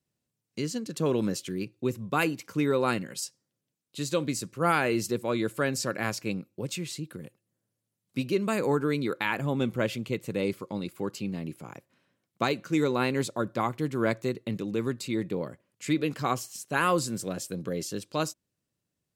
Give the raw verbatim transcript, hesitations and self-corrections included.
isn't a total mystery with Bite clear aligners. Just don't be surprised if all your friends start asking, what's your secret? Begin by ordering your at-home impression kit today for only fourteen ninety-five dollars. Bite clear aligners are doctor-directed and delivered to your door. Treatment costs thousands less than braces, plus